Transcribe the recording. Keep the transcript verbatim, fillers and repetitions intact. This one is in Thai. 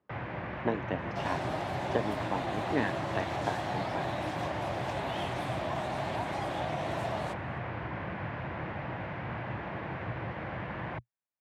ในแต่ละชั้นจะมีความงดงามแตกต่างกันไป